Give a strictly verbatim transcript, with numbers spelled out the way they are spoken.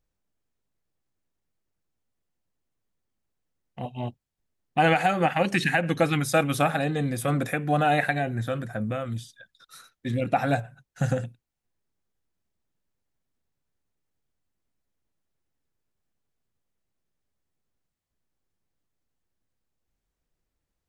اه، انا بحاول ما حاولتش احب كاظم الساهر بصراحه، لان النسوان بتحبه، وانا اي حاجه النسوان بتحبها مش مش برتاح لها.